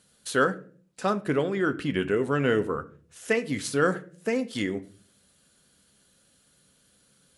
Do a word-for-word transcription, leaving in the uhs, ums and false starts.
Sir? Tom could only repeat it over and over. Thank you, sir. Thank you.